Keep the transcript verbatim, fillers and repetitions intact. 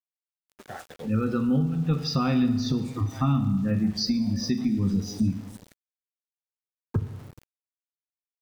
There was a moment of silence so profound that it seemed the city was asleep.